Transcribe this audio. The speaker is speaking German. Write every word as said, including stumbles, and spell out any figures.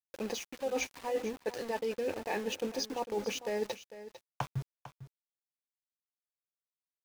und das spielerische Verhalten wird in der Regel unter ein bestimmtes Motto gestellt.